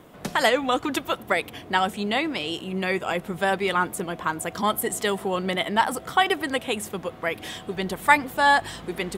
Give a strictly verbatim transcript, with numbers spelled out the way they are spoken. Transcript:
Hello and welcome to Book Break. Now if you know me, you know that I have proverbial ants in my pants. I can't sit still for one minute, and that has kind of been the case for Book Break. We've been to Frankfurt, we've been to